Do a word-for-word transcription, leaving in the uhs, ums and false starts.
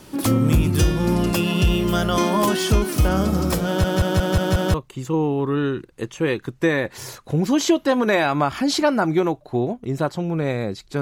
تو میدونی من آشفتم. 기소를 애초에 그때 공소시효 때문에 아마 한 시간 남겨놓고 인사청문회 직전